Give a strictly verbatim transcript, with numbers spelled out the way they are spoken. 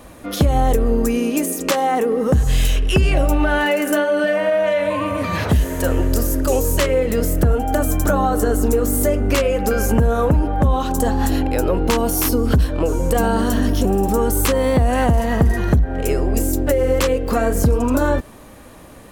Quero e espero ir mais além. Tantos conselhos, tantas prosas, meus segredos não importa. Eu não posso mudar quem você é. Eu esperei quase uma